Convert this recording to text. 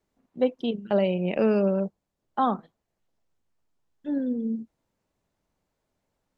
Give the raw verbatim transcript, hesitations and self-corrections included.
ได้กินอะไรอย่างเงี้ยเอออ๋ออืม